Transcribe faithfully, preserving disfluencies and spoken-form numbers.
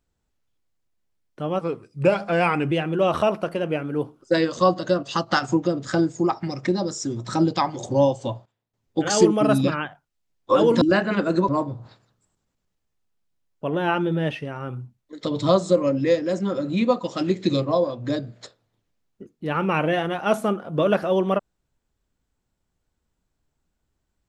طماطم دقة يعني. بيعملوها خلطة كده بيعملوها. زي خلطه كده بتحط على الفول، كده بتخلي الفول احمر كده، بس بتخلي طعمه خرافه. انا اقول اقسم مرة بالله. اسمع. انت اول. لا، ده انا ابقى اجيبك رابط. والله يا عم ماشي يا عم. انت بتهزر ولا ايه؟ لازم ابقى اجيبك واخليك تجربها بجد. يا عم على الرايق، انا اصلا بقول لك اول مرة.